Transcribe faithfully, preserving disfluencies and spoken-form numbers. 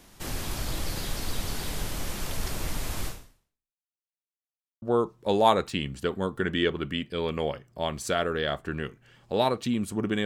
Were a lot of teams that weren't going to be able to beat Illinois on Saturday afternoon. A lot of teams would have been able